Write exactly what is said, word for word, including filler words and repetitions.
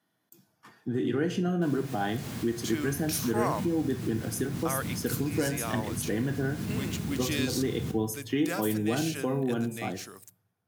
The irrational number pi, which to represents the ratio between a circle's circumference and its diameter, which, which approximately equals three point one four one five.